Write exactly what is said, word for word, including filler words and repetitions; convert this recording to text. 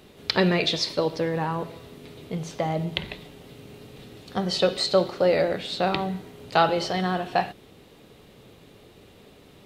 I might just filter it out instead. And the soap's still clear, so it's obviously not effective.